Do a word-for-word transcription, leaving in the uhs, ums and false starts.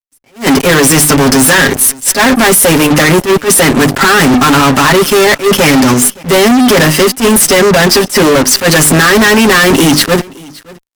and irresistible desserts. Start by saving thirty-three percent with Prime on all body care and candles. Then get a fifteen stem bunch of tulips for just nine ninety-nine each with